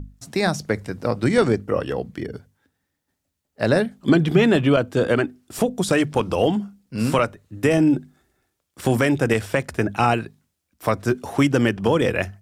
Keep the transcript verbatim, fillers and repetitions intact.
det aspektet, ja, då gör vi ett bra jobb ju. Eller? Men du menar du att äh, men, fokus är ju på dem mm. för att den förväntade effekten är för att skydda medborgare